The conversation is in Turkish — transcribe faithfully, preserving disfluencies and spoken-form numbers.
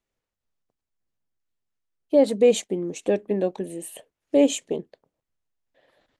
Gerçi beş binmiş. dört bin dokuz yüz. beş bin.